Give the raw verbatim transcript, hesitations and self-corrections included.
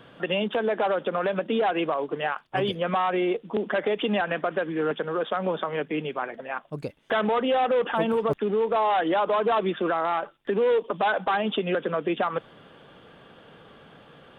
သတင်းချက်လက်ကတော့ကျွန်တော်လည်းမသိရသေးပါဘူးခင်ဗျအဲ့ဒီမြန်မာတွေအခုခက်ခဲဖြစ်နေတာနဲ့ပတ်သက်ပြီးတော့ကျွန်တော်တို့အစွမ်းကုန်ဆောင်ရွက်ပေးနေပါတယ်ခင်ဗျဟုတ်ကဲ့ကမ္ဘောဒီးယားတို့ထိုင်းတို့သူတို့ကရသွားကြပြီဆိုတာကသူတို့အပိုင်းအချင်းတွေတော့ကျွန်တော်သိချင်